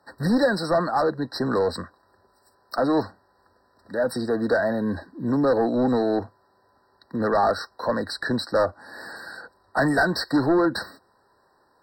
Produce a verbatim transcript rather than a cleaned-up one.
Wieder in Zusammenarbeit mit Tim Lawson. Also, der hat sich da wieder einen Numero Uno Mirage Comics Künstler an Land geholt.